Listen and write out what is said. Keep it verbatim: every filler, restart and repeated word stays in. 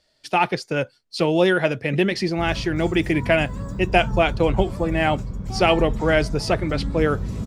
stock us to Soler had the pandemic season last year. Nobody could kind of hit that plateau, and hopefully now Salvador Perez, the second best player